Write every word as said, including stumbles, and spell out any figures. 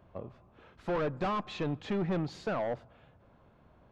for adoption to himself